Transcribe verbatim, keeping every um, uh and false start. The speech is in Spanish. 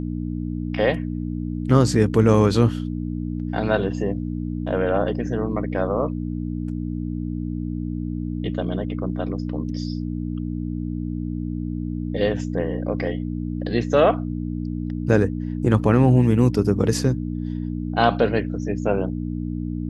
¿Qué? No, sí, después lo hago yo. Ándale, sí. A ver, hay que hacer un marcador y también hay que contar los puntos. Este, ok. ¿Listo? Dale. Y nos ponemos un minuto, ¿te parece? Ah, perfecto, sí, está bien.